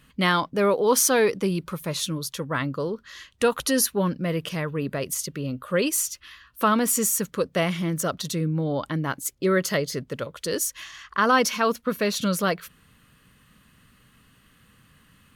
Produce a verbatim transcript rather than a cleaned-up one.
Now, there are also the professionals to wrangle. Doctors want Medicare rebates to be increased. Pharmacists have put their hands up to do more, and that's irritated the doctors. Allied health professionals like